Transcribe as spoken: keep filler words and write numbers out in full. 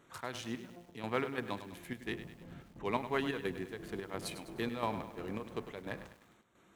fragile, et on va le mettre dans une fusée pour l'envoyer avec des accélérations énormes vers une autre planète,